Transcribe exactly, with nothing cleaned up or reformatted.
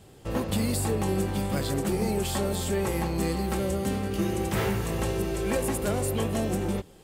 O que c'est nous qui faz jamais changer, ele vão. Résistance no